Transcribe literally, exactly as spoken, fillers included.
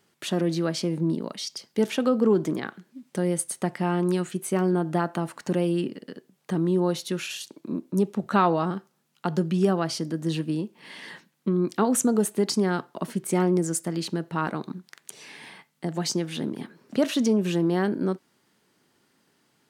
przerodziła się w miłość. pierwszego grudnia to jest taka nieoficjalna data, w której ta miłość już nie pukała, a dobijała się do drzwi. A ósmego stycznia oficjalnie zostaliśmy parą właśnie w Rzymie. Pierwszy dzień w Rzymie, no